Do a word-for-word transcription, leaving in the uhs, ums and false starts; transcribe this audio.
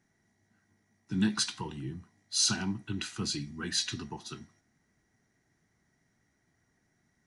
The next volume, Sam and Fuzzy Race to the Bottom.